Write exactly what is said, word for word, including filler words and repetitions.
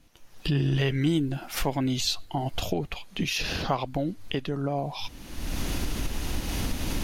Les mines fournissent entre autres du charbon et de l'or.